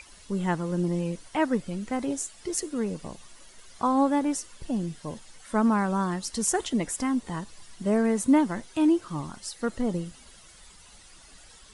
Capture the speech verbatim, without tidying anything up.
We have eliminated everything that is disagreeable, all that is painful, from our lives to such an extent that there is never any cause for pity.